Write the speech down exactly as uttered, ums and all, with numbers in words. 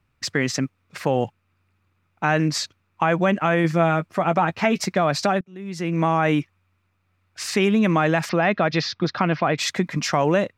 experienced him before. And I went over for about a K to go. I started losing my feeling in my left leg. I just was kind of like, I just couldn't control it.